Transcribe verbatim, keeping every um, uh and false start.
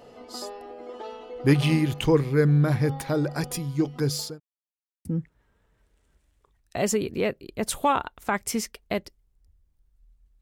بگیر طره مه طلعتی و قصه. Altså, jeg, jeg tror faktisk, at